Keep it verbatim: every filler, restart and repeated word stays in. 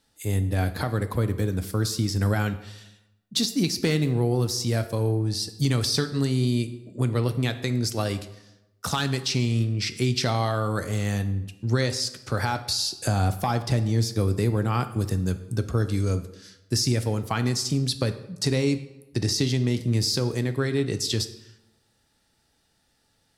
and uh, covered it quite a bit in the first season around just the expanding role of C F Os. You know, certainly when we're looking at things like climate change, H R, and risk, perhaps uh, five, ten years ago, they were not within the, the purview of the C F O and finance teams. But today, the decision-making is so integrated. It's just